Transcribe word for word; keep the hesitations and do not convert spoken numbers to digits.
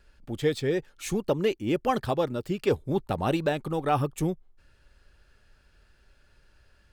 પૂછે છે, શું તમને એ પણ ખબર નથી કે હું તમારી બેંકનો ગ્રાહક છું?